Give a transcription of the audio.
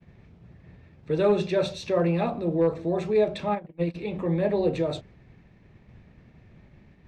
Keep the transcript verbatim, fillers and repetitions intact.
For those just starting out in the workforce, we have time to make incremental adjustments.